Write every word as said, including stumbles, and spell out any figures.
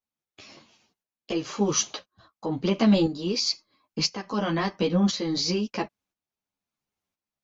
El fust, completament llis, està coronat per un senzill capitell.